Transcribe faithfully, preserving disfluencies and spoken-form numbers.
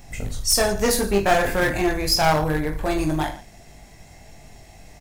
options. So this would be better for an interview style where you're pointing the mic.